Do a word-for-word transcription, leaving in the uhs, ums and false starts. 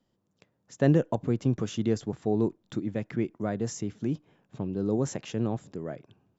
standard operating procedures were followed to evacuate riders safely from the lower section of the ride